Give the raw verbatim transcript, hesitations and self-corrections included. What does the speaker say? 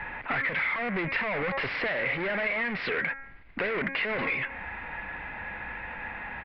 I could hardly tell what to say, yet I answered. They would kill me.